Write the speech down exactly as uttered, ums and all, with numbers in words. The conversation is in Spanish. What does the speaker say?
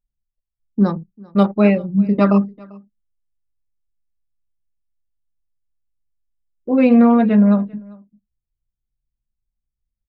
No, no puedo, no soy capaz. Uy, no, yo no.